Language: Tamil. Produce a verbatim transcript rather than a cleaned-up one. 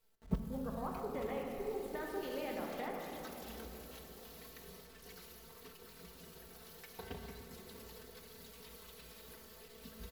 உங்கள் ஹாஸ்பிட்டலில் எக்ஸ்பீரியன்ஸ் நர்ஸும் இல்லையா டாக்டர்?